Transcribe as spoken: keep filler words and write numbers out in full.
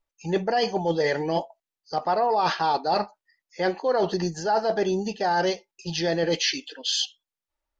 In ebraico moderno, la parola hadar è ancora utilizzata per indicare il genere "Citrus".